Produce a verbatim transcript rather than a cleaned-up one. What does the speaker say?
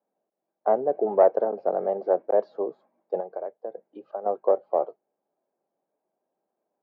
Han de combatre els elements adversos, tenen caràcter i fan el cor fort.